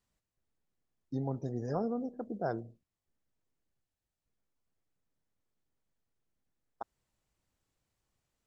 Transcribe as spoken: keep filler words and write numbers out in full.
¿Y Montevideo de dónde es capital?